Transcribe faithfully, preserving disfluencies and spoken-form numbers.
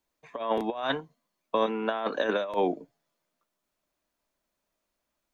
from one or none at all.